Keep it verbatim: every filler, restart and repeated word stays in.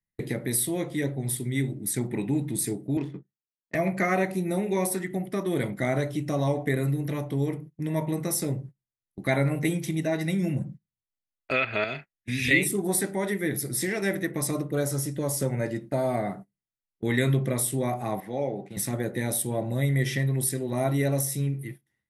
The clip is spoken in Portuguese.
que a pessoa que ia consumir o seu produto, o seu curso, é um cara que não gosta de computador, é um cara que está lá operando um trator numa plantação. O cara não tem intimidade nenhuma. Aham. E Sim. isso você pode ver. Você já deve ter passado por essa situação, né, de estar olhando para sua avó, ou quem sabe até a sua mãe, mexendo no celular e ela assim.